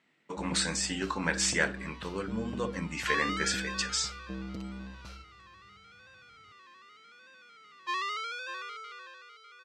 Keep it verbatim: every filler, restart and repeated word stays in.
como sencillo comercial en todo el mundo en diferentes fechas.